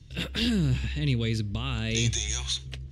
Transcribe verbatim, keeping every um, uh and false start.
Anyways, bye. Anything else?